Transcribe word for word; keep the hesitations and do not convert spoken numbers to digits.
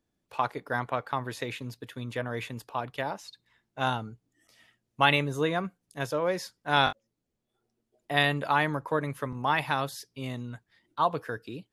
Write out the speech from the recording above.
Pocket Grandpa Conversations Between Generations podcast. Um, my name is Liam, as always, uh, and I am recording from my house in Albuquerque.